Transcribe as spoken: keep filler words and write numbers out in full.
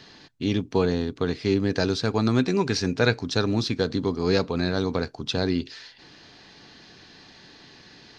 ir por el, por el heavy metal. O sea, cuando me tengo que sentar a escuchar música, tipo que voy a poner algo para escuchar y